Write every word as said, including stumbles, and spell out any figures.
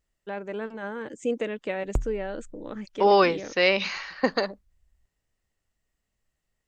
Hablar de la nada sin tener que haber estudiado es como, ay, qué Uy, alegría. sí.